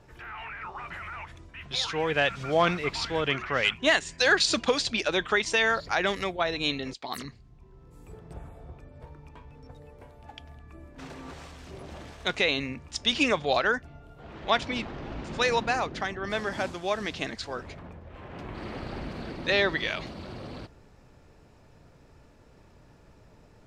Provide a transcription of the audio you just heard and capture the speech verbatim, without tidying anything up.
Destroy that one exploding crate. Yes, there's supposed to be other crates there. I don't know why the game didn't spawn them. Okay, and speaking of water, watch me flail about trying to remember how the water mechanics work. There we go.